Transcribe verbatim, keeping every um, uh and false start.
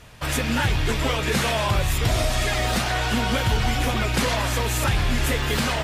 Tonight the world is ours. Whoever we come across, on sight we taking off.